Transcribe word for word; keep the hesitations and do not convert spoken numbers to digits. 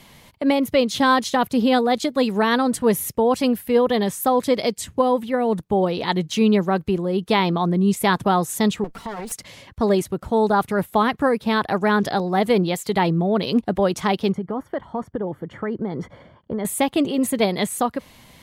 A man's been charged after he allegedly ran onto a sporting field and assaulted a twelve-year-old boy at a junior rugby league game on the New South Wales Central Coast. Police were called after a fight broke out around eleven yesterday morning. A boy taken to Gosford Hospital for treatment. In a second incident, a soccer...